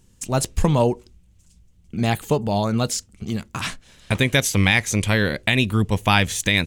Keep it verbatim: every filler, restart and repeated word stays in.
let's promote M A C football and let's, you know. Uh, I think that's the M A C's entire, any group of five stance.